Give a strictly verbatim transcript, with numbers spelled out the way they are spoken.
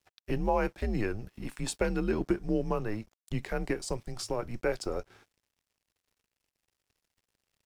in my opinion, if you spend a little bit more money, you can get something slightly better.